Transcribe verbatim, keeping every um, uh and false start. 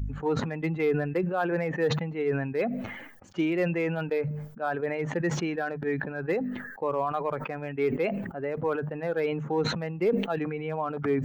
റീഇൻഫോഴ്സ്മെന്റും ചെയ്യുന്നുണ്ട്, ഗാൽവനൈസേഷനും ചെയ്യുന്നുണ്ട്. സ്റ്റീൽ എന്ത് ചെയ്യുന്നുണ്ട്? ഗാൽവനൈസ്ഡ് സ്റ്റീലാണ് ഉപയോഗിക്കുന്നത് കൊറോണ കുറയ്ക്കാൻ വേണ്ടിയിട്ട്. അതേപോലെ തന്നെ റീഇൻഫോഴ്സ്മെന്റ് അലുമിനിയം ആണ് ഉപയോഗിക്കുന്നത്.